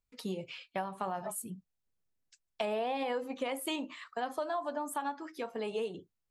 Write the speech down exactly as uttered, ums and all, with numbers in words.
Turquia. E ela falava assim. É, eu fiquei assim. Quando ela falou, não, eu vou dançar na Turquia. Eu falei, e aí?